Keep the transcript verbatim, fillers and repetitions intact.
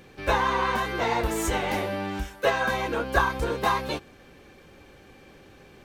Bad medicine. There ain't no doctor that can